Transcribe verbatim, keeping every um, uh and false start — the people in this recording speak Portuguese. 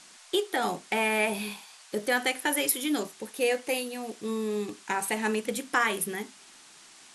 Então, é, eu tenho até que fazer isso de novo, porque eu tenho um, a ferramenta de paz, né?